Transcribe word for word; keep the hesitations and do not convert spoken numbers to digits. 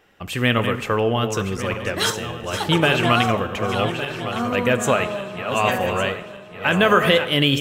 Um, she ran over a turtle once and was like devastated. Like, can you imagine running over a turtle? Like, that's like awful, right? I've never hit any